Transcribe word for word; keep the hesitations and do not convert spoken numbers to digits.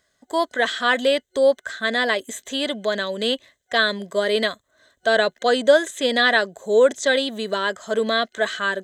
को प्रहारले तोपखानालाई स्थिर बनाउने काम गरेन तर पैदल सेना र घोडचढी विभागहरूमा प्रहार